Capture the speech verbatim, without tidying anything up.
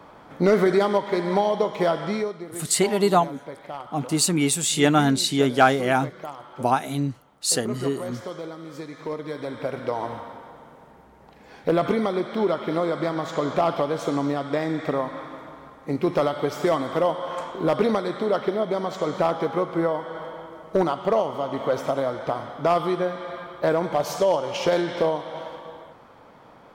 fortæller lidt om, om det, som Jesus siger, når han siger, jeg er vejen, sandheden. E la prima lettura che noi abbiamo ascoltato, adesso non mi addentro in tutta la questione, però la prima lettura che noi abbiamo ascoltato è proprio una prova di questa realtà. Davide era un pastore scelto